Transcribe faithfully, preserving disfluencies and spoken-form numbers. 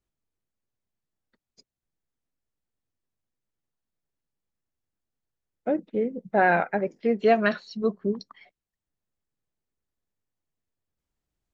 Ok, bah, avec plaisir, merci beaucoup.